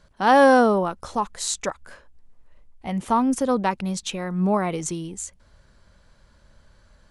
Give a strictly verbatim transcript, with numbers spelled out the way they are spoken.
Oh, a clock struck, and Thong settled back in his chair more at his ease.